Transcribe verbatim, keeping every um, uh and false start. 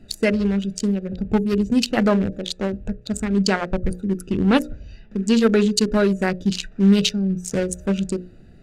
w serii możecie, nie wiem, to powielić nieświadomie też, to tak czasami działa po prostu ludzki umysł. Gdzieś obejrzycie to i za jakiś miesiąc stworzycie